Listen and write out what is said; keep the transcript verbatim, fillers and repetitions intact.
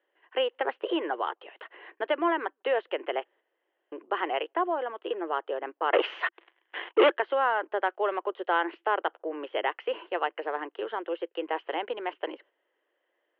riittävästi innovaatioita. No te molemmat työskentelette vähän eri tavoilla, mutta innovaatioiden parissa. Ilkka, sua tätä kuulemma kutsutaan startup-kummisedäksi, ja vaikka sä vähän kiusaantuisitkin tästä lempinimestä, niin